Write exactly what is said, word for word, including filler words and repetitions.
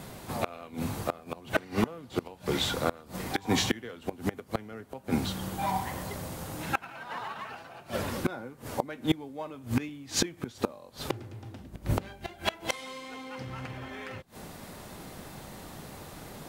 Um, and I was getting loads of offers. Uh, Disney Studios wanted me to play Mary Poppins. No, I meant you were one of the superstars.